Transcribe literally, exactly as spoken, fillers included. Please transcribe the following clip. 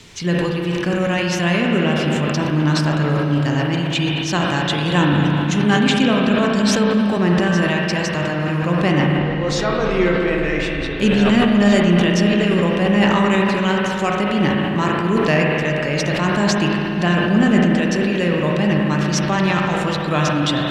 Zile potrivit cărora Israelul ar fi forțat mâna Statelor Unite ale Americii să atace Iranul. Jurnaliștii l-au întrebat însă cum comentează reacția statelor europene. Ei bine, unele dintre țările europene au reacționat foarte bine. Mark Rutte cred că este fantastic, dar unele dintre țările europene, cum ar fi Spania, au fost groaznice.